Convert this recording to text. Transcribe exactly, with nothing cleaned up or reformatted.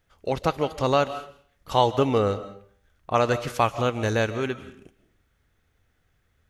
Ortak noktalar kaldı mı? Aradaki farklar neler? Böyle